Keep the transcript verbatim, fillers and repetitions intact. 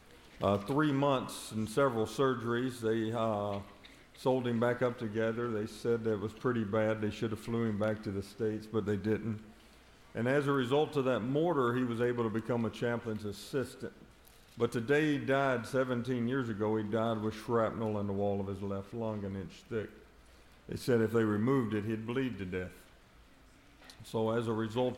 Uh, three months and several surgeries. They uh, sold him back up together. They said that it was pretty bad. They should have flew him back to the States, but they didn't. And as a result of that mortar, he was able to become a chaplain's assistant. But today he died seventeen years ago. He died with shrapnel in the wall of his left lung, an inch thick. They said if they removed it, he'd bleed to death. So as a result